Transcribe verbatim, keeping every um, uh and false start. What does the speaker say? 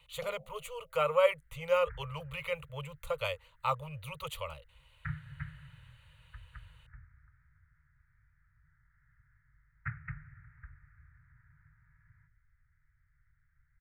সেখানে প্রচুর carbide, thinner ও lubricant মজুদ থাকায় আগুন দ্রুত ছড়ায়।